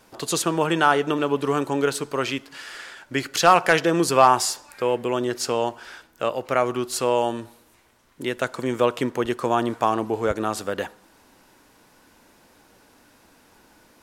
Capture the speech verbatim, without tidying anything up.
To, co jsme mohli na jednom nebo druhém kongresu prožít, bych přál každému z vás. To bylo něco opravdu, co je takovým velkým poděkováním Pánu Bohu, jak nás vede.